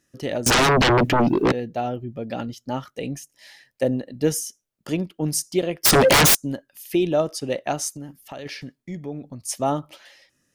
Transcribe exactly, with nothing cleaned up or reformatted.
ersetzen, damit du äh, darüber gar nicht nachdenkst. Denn das bringt uns direkt zum ersten Fehler, zu der ersten falschen Übung. Und zwar,